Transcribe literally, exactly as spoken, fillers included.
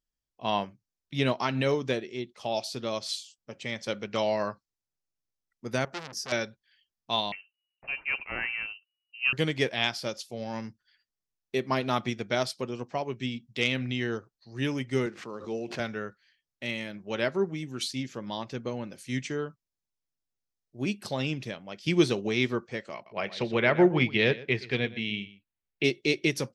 Um, you know, I know that it costed us a chance at Bedard. With that being said, um, we're going to get assets for him. It might not be the best, but it'll probably be damn near really good for a goaltender. And whatever we receive from Montembeault in the future, we claimed him like he was a waiver pickup. Like, so whatever we get, it's going to be, it, it it's a